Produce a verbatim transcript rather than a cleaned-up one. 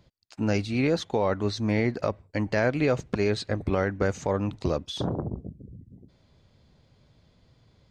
The Nigeria squad was made up entirely of players employed by foreign clubs.